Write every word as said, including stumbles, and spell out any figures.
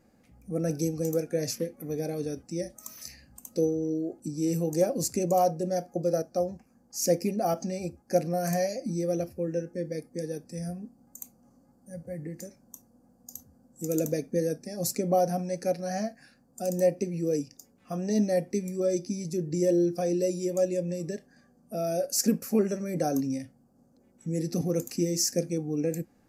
वरना गेम कई बार क्रैश वगैरह हो जाती है। तो ये हो गया। उसके बाद मैं आपको बताता हूँ सेकंड आपने एक करना है, ये वाला फोल्डर पे बैक पे आ जाते हैं हम, ऐप एडिटर, ये वाला बैक पे आ जाते हैं। उसके बाद हमने करना है नेटिव यूआई। हमने नेटिव यूआई की जो डीएल फाइल है ये वाली हमने इधर स्क्रिप्ट फोल्डर में ही डालनी है। मेरी तो हो रखी है, इस करके बोल रहे हैं।